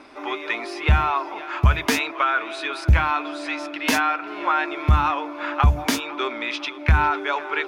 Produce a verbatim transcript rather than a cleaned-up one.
Potencial, olhe bem para os seus calos. Vocês criaram um animal, algo indomesticável.